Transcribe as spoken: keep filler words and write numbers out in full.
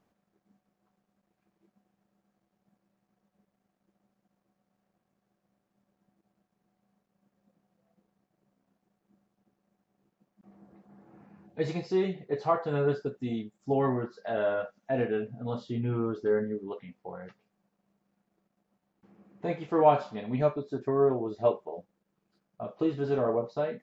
As you can see, it's hard to notice that the floor was uh, edited unless you knew it was there and you were looking for it. Thank you for watching, and we hope this tutorial was helpful. Uh, please visit our website,